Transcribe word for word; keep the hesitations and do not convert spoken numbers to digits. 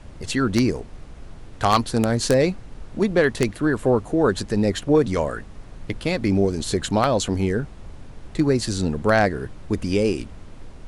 It's your deal. Thompson, I say, we'd better take three or four quarts at the next wood yard. It can't be more than six miles from here. Two Aces and a bragger, with the aid.